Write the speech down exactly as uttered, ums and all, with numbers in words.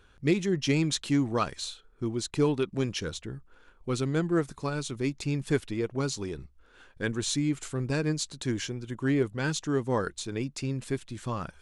Major James Q. Rice, who was killed at Winchester, was a member of the class of eighteen fifty at Wesleyan, and received from that institution the degree of Master of Arts in eighteen fifty-five.